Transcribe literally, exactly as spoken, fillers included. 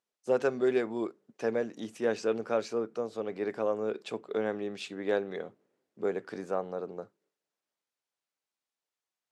Zaten, böyle, bu temel ihtiyaçlarını karşıladıktan sonra geri kalanı çok önemliymiş gibi gelmiyor, böyle kriz anlarında.